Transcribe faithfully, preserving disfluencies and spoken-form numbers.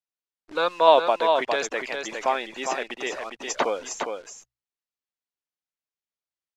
Learn more Learn about the creatures that can be found in this habitat on these tours.